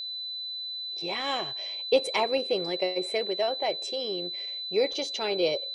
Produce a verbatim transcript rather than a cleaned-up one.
Yeah, it's everything, like I said, without that team, you're just trying to